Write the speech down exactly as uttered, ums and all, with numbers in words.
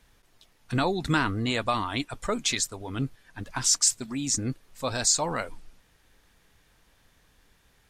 An old man nearby approaches the woman and asks the reason for her sorrow.